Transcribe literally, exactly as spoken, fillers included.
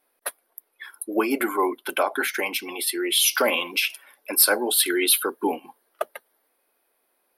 Waid wrote the Doctor Strange miniseries "Strange" and several series for Boom!